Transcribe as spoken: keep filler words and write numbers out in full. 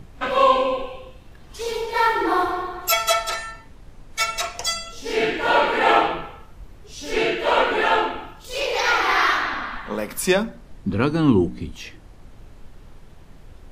Lekcija Dragan Lukić.